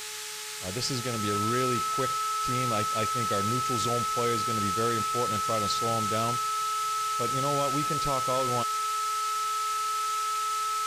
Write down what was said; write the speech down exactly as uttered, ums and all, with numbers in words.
Uh, this is going to be a really quick team. I, I think our neutral zone play is going to be very important and try to slow them down. But you know what? We can talk all we want.